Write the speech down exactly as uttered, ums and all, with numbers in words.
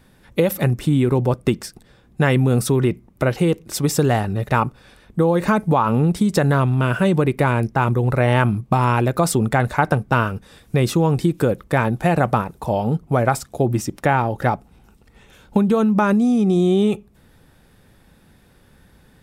เอฟ แอนด์ พี Robotics ในเมืองซูริชประเทศสวิตเซอร์แลนด์นะครับโดยคาดหวังที่จะนำมาให้บริการตามโรงแรมบาร์และก็ศูนย์การค้าต่างๆในช่วงที่เกิดการแพร่ระบาดของไวรัสโควิด สิบเก้า ครับหุ่นยนต์บาร์นี่นี้